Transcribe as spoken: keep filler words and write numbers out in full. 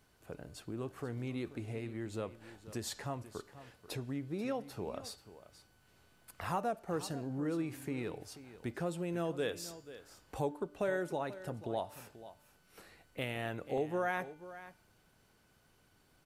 We look for immediate behaviors of discomfort to reveal to us how that person really feels. Because we know this, poker players like to bluff and overact